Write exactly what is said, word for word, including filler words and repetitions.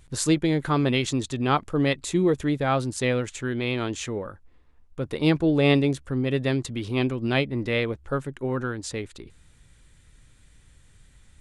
The sleeping accommodations did not permit two or three thousand sailors to remain on shore, but the ample landings permitted them to be handled night and day with perfect order and safety.